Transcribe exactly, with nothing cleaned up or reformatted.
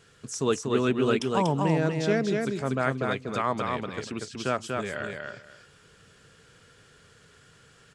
So like so really, really be like, oh, oh man, man Jan needs to come back and like dominate because she was just there.